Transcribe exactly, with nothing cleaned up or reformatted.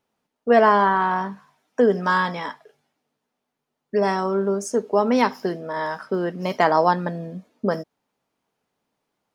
เวลาตื่นมาเนี่ย แล้วรู้สึกว่าไม่อยากตื่นมา คือในแต่ละวันมันเหมือน